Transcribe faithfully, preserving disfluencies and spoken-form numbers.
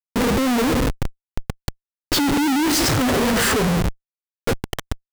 verbinding qui illustre la foi.